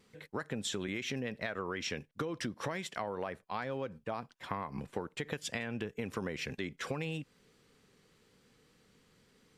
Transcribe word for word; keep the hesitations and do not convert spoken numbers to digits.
reconciliation, and adoration. Go to Christ Our Life Iowa dot com for tickets and information. The twenty